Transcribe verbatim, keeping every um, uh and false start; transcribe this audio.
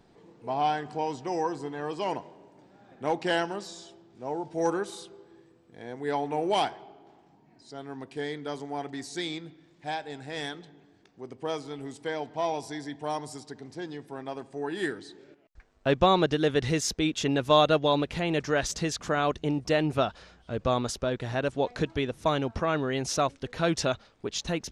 behind closed doors in Arizona. No cameras, no reporters, and we all know why. Senator McCain doesn't want to be seen, hat in hand, with the president whose failed policies he promises to continue for another four years. Obama delivered his speech in Nevada while McCain addressed his crowd in Denver. Obama spoke ahead of what could be the final primary in South Dakota, which takes